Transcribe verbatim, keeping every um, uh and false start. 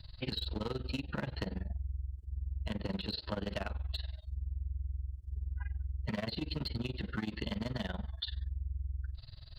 Take a slow, deep breath in, and then just let it out. And as you continue to breathe in and out,